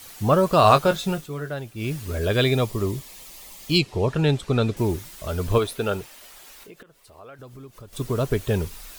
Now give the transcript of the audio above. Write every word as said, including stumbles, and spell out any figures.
మరొక ఆకర్షణ చూడటానికి వెళ్ళగలిగినప్పుడు ఈ కోటను ఎంచుకున్నందుకు అనుభవిస్తున్నాను. ఇక్కడ చాలా డబ్బులు ఖర్చు కూడా పెట్టాను.